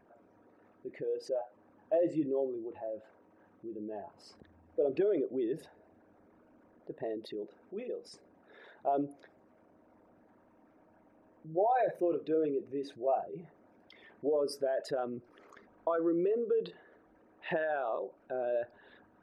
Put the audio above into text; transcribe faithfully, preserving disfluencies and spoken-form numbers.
the cursor as you normally would have with a mouse. But I'm doing it with the pan tilt wheels. Um, why I thought of doing it this way was that um, I remembered how uh,